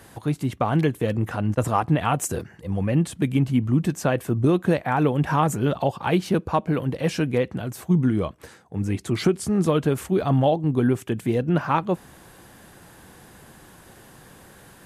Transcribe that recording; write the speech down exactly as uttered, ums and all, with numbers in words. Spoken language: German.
auch richtig behandelt werden kann. Das raten Ärzte. Im Moment beginnt die Blütezeit für Birke, Erle und Hasel. Auch Eiche, Pappel und Esche gelten als Frühblüher. Um sich zu schützen, sollte früh am Morgen gelüftet werden. Haare